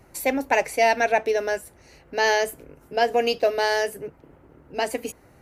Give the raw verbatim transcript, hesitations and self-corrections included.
hacemos para que sea más rápido, más, más, más bonito, más, más eficiente.